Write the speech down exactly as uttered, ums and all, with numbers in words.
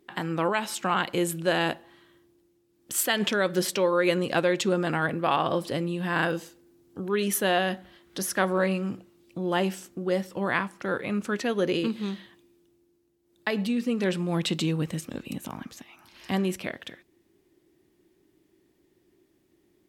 and the restaurant is the center of the story, and the other two women are involved. And you have Risa discovering life with or after infertility. Mm-hmm. I do think there's more to do with this movie, is all I'm saying. And these characters.